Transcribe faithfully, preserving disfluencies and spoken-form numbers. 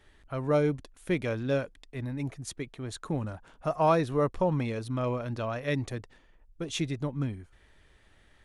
Her robed figure lurked in an inconspicuous corner. Her eyes were upon me as Moa and I entered, but she did not move.